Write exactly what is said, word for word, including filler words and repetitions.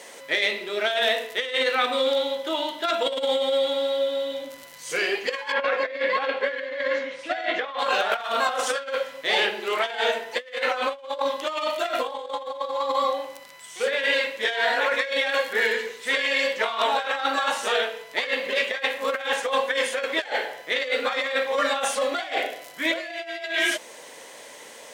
Enduret era molto bon. Se pierde dal pes, se già la ramasse, Enduret era molto bon. Se pierde dal pes, se già la ramasse, Enduret pour la scoper ce pied, et maillet pour la sommet.